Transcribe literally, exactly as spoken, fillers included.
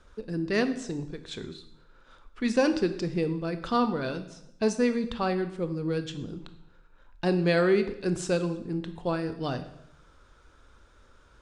and dancing pictures, presented to him by comrades as they retired from the regiment and married and settled into quiet life.